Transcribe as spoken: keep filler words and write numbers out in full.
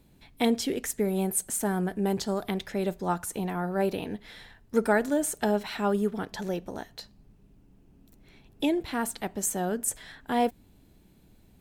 and to experience some mental and creative blocks in our writing, regardless of how you want to label it. In past episodes, I've